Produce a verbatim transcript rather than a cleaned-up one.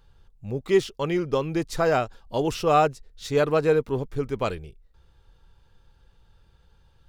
মুকেশ অনিল দ্বন্দ্বের ছায়া অবশ্য আজ শেয়ার বাজারে প্রভাব ফেলতে পারেনি